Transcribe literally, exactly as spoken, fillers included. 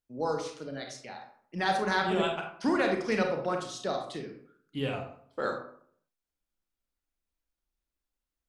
worse for the next guy. And that's what happened. You know, Pruitt had to clean up a bunch of stuff too. Yeah. Fair.